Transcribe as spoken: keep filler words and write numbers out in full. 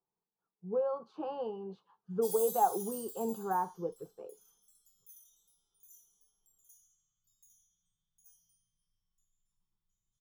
will change the way that we interact with the space.